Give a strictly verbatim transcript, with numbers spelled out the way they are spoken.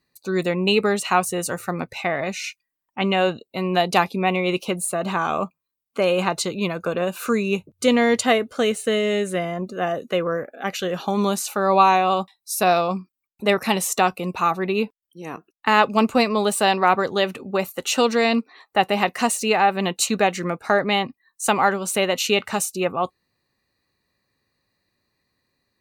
through their neighbors' houses or from a parish. I know in the documentary, the kids said how they had to, you know, go to free dinner type places and that they were actually homeless for a while. So they were kind of stuck in poverty. Yeah. At one point, Melissa and Robert lived with the children that they had custody of in a two-bedroom apartment. Some articles say that she had custody of all